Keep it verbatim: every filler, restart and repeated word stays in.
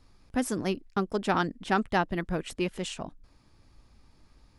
Presently, Uncle John jumped up and approached the official.